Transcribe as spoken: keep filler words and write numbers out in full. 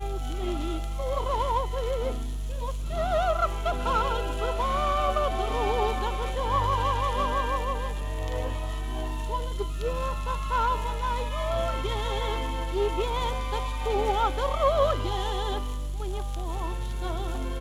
Веточку одрует мне почта.